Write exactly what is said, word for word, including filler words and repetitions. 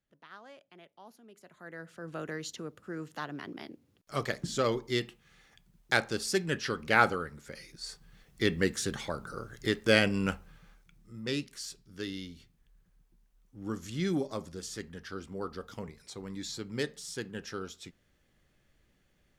the ballot, and it also makes it harder for voters to approve that amendment. Okay, so it, at the signature gathering phase, it makes it harder. It then makes the review of the signatures more draconian. So when you submit signatures to